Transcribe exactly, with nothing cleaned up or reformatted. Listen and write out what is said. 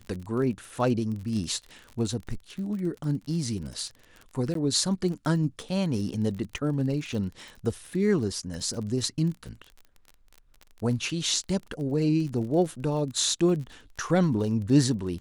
the great fighting beast was a peculiar uneasiness, for there was something uncanny in the determination, the fearlessness of this infant. When she stepped away, the wolf-dog stood trembling visibly,